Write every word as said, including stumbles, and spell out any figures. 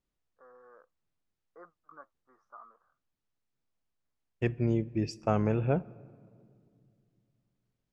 آه، ابنك بيستعملها. ابني بيستعملها.